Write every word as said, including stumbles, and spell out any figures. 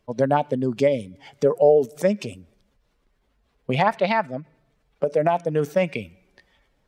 Well, they're not the new game. They're old thinking. We have to have them, but they're not the new thinking.